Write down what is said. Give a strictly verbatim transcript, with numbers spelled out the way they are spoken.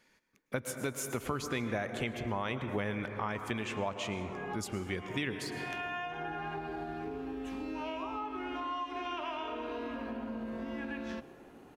That's that's the first thing that came to mind when I finished watching this movie at the theaters.